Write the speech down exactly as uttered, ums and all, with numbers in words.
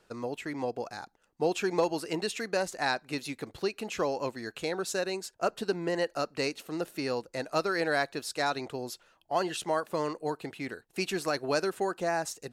The Moultrie mobile app. Moultrie Mobile's industry-best app gives you complete control over your camera settings, up-to-the-minute updates from the field, and other interactive scouting tools on your smartphone or computer. Features like weather forecast,